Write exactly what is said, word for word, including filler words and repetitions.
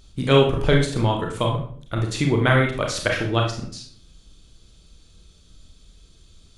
The Earl proposed to Margaret Farnham, and the two were married by special licence.